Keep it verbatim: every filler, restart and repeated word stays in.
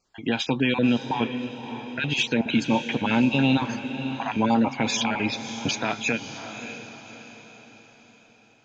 yesterday on the pod. I just think he's not commanding enough for a man of his size and stature.